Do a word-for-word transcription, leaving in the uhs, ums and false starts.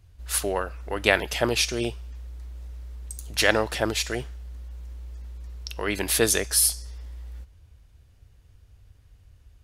for organic chemistry, general chemistry, or even physics,